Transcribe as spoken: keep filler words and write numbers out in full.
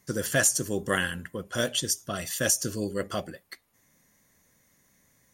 for the Festival brand were purchased by Festival Republic.